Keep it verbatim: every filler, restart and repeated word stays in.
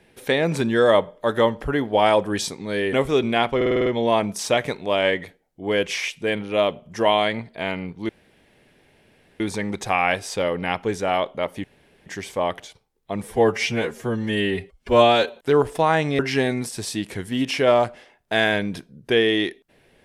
Fans in Europe are going pretty wild recently. You know, for the Napoli-Milan second leg, which they ended up drawing and losing the tie. So Napoli's out. That future's fucked. Unfortunate for me. But they were flying in to see Kavicha, and they